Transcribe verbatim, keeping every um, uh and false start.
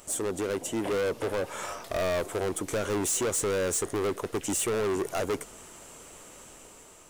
sur notre directive pour, euh, pour en tout cas réussir cette nouvelle compétition avec